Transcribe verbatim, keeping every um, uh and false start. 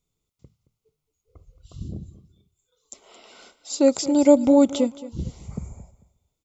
секс на работе